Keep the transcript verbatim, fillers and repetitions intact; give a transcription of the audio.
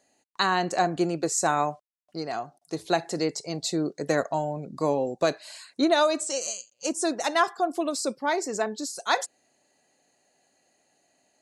and um, Guinea-Bissau, you know, deflected it into their own goal. But, you know, it's it's a, an AFCON full of surprises. I'm just, I'm